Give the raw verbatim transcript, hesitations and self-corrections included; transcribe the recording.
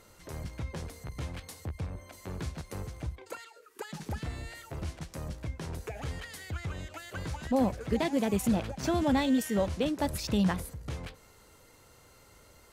もうグダグダですね。しょうもないミスを連発しています。